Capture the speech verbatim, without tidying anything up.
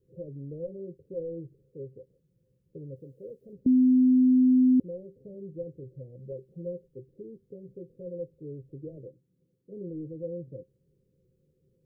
has many closed circuits. So in the control small chrome jumper tab that connects the two sensor terminal screws together in Lees arrangement.